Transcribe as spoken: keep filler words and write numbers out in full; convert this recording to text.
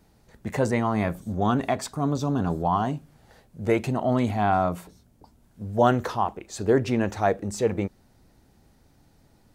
Because they only have one X chromosome and a Y, they can only have one copy. So their genotype, instead of being